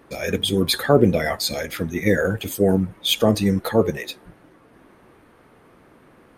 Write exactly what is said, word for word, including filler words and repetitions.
It absorbs carbon dioxide from the air to form strontium carbonate.